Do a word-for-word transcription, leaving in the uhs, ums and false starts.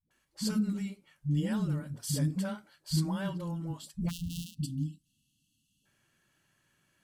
Suddenly, the elder at the center smiled almost effusively.